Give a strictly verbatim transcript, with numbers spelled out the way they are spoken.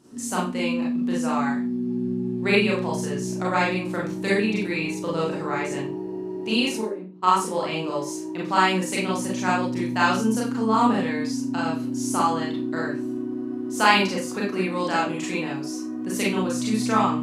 something bizarre. Radio pulses arriving from thirty degrees below the horizon. These were impossible angles, implying the signals had traveled through thousands of kilometers of solid Earth. Scientists quickly ruled out neutrinos. The signal was too strong.